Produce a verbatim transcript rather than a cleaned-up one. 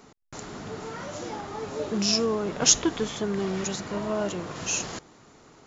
джой а что ты со мной не разговариваешь